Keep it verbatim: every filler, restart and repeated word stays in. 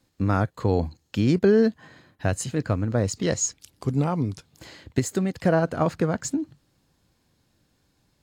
Marco Gebel. Herzlich willkommen bei S B S. Guten Abend. Bist du mit Karat aufgewachsen?